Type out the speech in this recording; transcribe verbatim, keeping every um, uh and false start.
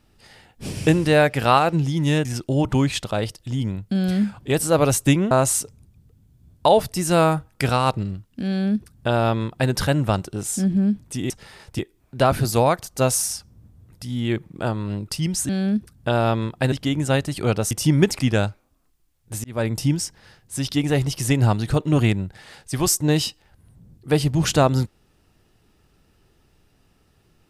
in der geraden Linie dieses O durchstreicht, liegen. Mhm. Jetzt ist aber das Ding, dass auf dieser Geraden mhm. ähm, eine Trennwand ist, mhm. die, die dafür sorgt, dass die ähm, Teams mhm. ähm, eine gegenseitig oder dass die Teammitglieder des jeweiligen Teams sich gegenseitig nicht gesehen haben. Sie konnten nur reden. Sie wussten nicht, welche Buchstaben sind